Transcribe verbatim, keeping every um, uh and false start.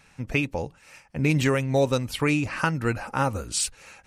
people and injuring more than three hundred others.